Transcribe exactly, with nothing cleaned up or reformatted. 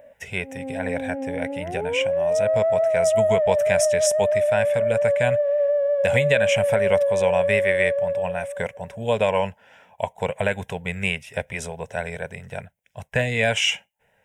hétig elérhetőek ingyenesen az Apple Podcast, Google Podcast és Spotify felületeken, de ha ingyenesen feliratkozol a double-u double-u double-u pont onlifekör pont hu oldalon, akkor a legutóbbi négy epizódot eléred ingyen. A teljes